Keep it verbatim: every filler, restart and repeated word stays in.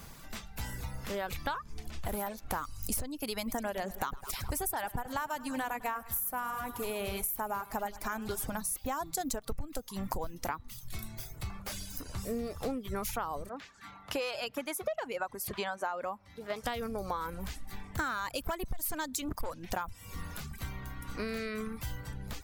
Realtà? Realtà, i sogni che diventano realtà. Questa storia parlava di una ragazza che stava cavalcando su una spiaggia, a un certo punto chi incontra? Un, un dinosauro. Che, che desiderio aveva questo dinosauro? Diventare un umano. Ah, e quali personaggi incontra? Mm,